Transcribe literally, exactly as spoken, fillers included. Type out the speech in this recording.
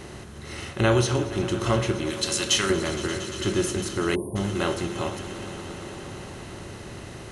And I was hoping to contribute as a jury member to this inspirational melting pot.